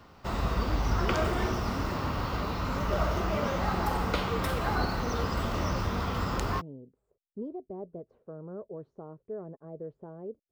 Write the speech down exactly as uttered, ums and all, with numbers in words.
Need a bed that's firmer or softer on either side?